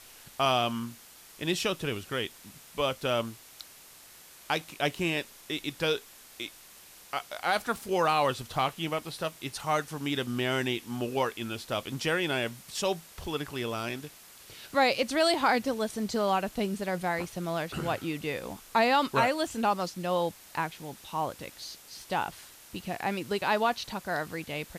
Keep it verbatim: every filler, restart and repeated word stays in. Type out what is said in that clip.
Um, and his show today was great, but um, I, I can't. It, it does. It, I, after four hours of talking about the stuff, it's hard for me to marinate more in the stuff. And Jerry and I are so politically aligned. Right. It's really hard to listen to a lot of things that are very similar to what you do. I um right. I listen to almost no actual politics stuff because I mean, like I watch Tucker every day.